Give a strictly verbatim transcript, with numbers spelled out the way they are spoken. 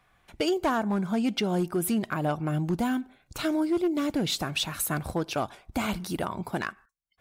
به این درمانهای جایگزین علاقه‌مند بودم، تمایلی نداشتم شخصا خود را درگیر آن کنم.